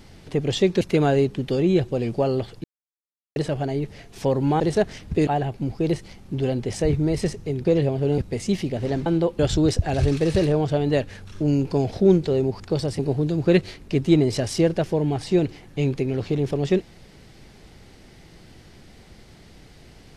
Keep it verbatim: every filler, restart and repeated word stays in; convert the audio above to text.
Este proyecto es tema de tutorías por el cual los empresas van a ir formando pero a las mujeres durante seis meses. En mujeres les vamos a hablar específicas de la mando, pero a su vez a las empresas les vamos a vender un conjunto de cosas en conjunto de mujeres que tienen ya cierta formación en tecnología de la información.